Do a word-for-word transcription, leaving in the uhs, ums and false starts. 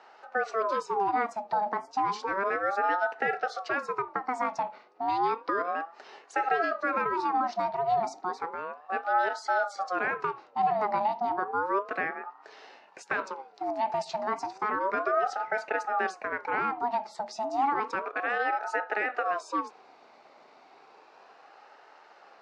Высокие температуры подстилочного навоза имеют твердо, сейчас этот показатель миниатюрный. Сохранить плодородие можно и другими способами. Например, сеять сидираты или многолетние бобовые травы. Кстати, в две тысячи двадцать втором году Минсельхоз Краснодарского края будет субсидировать аграриям затраты на сев.